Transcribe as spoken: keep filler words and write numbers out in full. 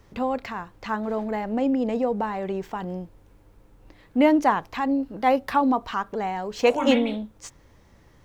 โทษค่ะทางโรงแรมไม่มีนโยบายรีฟันเนื่องจากท่านได้เข้ามาพักแล้วเช็คอิน